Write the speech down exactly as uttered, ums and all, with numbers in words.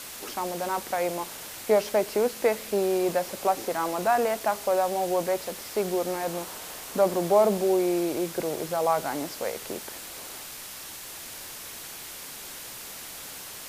Pokušamo da napravimo još veći uspjeh i da se plasiramo dalje, tako da mogu obećati sigurno jednu dobru borbu i igru i zalaganje svoje ekipe.